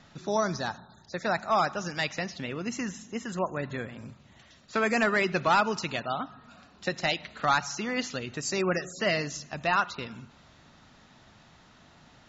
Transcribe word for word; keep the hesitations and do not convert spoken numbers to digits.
the forum's at. So if you're like, oh, it doesn't make sense to me, well, this is this is what we're doing. So we're going to read the Bible together to take Christ seriously, to see what it says about him.